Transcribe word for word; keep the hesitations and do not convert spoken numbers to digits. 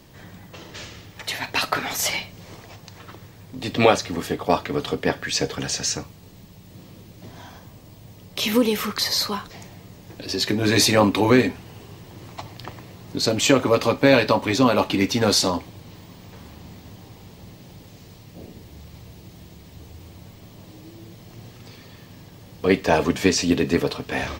Tu vas pas recommencer. Dites-moi ce qui vous fait croire que votre père puisse être l'assassin. Qui voulez-vous que ce soit? C'est ce que nous essayons de trouver. Nous sommes sûrs que votre père est en prison alors qu'il est innocent. Rita, vous devez essayer d'aider votre père.